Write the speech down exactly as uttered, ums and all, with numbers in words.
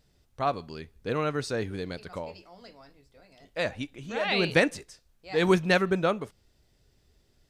Probably. They don't ever say who they meant he to call. He must be the only one who's doing it. Yeah, he, he right. had to invent it. Yeah. It was never been done before.